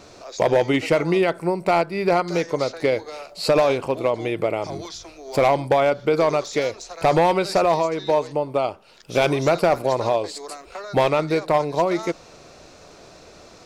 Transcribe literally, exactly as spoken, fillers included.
و با بیشرمی اکنون تهدید هم می کند که سلاح خود را می برم. ترامپ باید بداند که تمام سلاح‌های بازمانده غنیمت افغان هاست، مانند تانک هایی که